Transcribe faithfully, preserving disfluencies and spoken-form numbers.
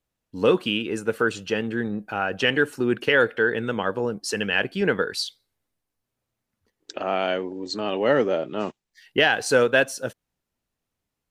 Loki is the first gender uh, gender fluid character in the Marvel Cinematic Universe. I was not aware of that. No. Yeah, so that's a